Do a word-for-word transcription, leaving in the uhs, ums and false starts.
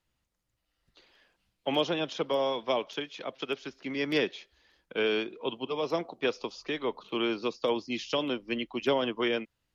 O marzenia trzeba walczyć, a przede wszystkim je mieć. Odbudowa Zamku Piastowskiego, który został zniszczony w wyniku działań wojennych,